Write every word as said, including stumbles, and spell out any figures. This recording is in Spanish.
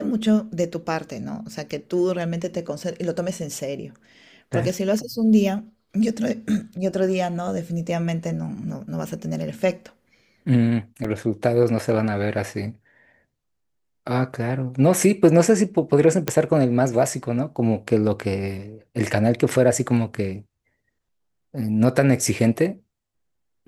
mucho de tu parte, ¿no? O sea, que tú realmente te concentres y lo tomes en serio. Porque si lo haces un día y otro, y otro día no, definitivamente no, no, no vas a tener el efecto. Mm, los resultados no se van a ver así. Ah, claro. No, sí, pues no sé si po- podrías empezar con el más básico, ¿no? Como que lo que, el canal que fuera así como que eh, no tan exigente,